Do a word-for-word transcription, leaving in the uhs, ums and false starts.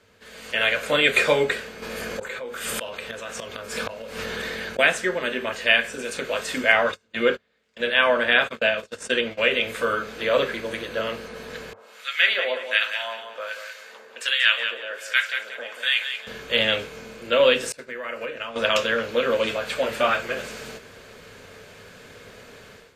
And I got plenty of Coke, or Coke fuck, as I sometimes call it. Last year when I did my taxes, it took like two hours to do it, and an hour and a half of that was just sitting waiting for the other people to get done. So maybe it wasn't that long, but today I went in there expecting the whole thing. And no, they just took me right away, and I was out of there in literally like twenty-five minutes.